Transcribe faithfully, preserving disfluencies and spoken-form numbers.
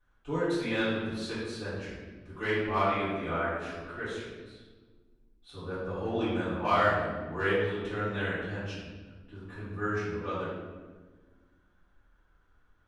Towards the end of the sixth century, the great body of the Irish were Christians, so that the holy men of Ireland were able to turn their attention to the conversion of other